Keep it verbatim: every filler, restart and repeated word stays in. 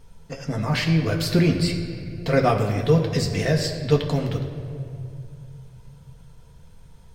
на нашій веб-сторінці дабл ю дабл ю дабл ю крапка ес бі ес крапка ком.